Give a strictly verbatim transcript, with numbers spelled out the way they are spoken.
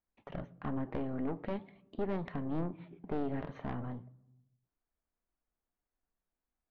A Mateo Luque y Benjamín de Igarzábal.